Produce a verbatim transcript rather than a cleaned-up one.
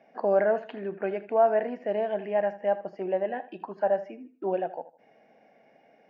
Kobrauskailu proiektua berriz ere geldiaraztea posible dela ikusarazi duelako.